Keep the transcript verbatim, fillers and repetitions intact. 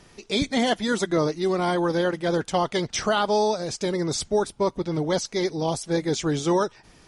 Eight and a half years ago that you and I were there together talking travel, uh, standing in the sports book within the Westgate Las Vegas Resort.